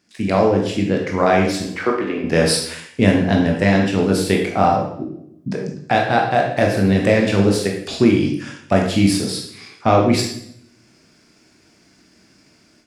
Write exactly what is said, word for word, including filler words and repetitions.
theology that drives interpreting this in an evangelistic, uh, as an evangelistic plea by Jesus. Uh, we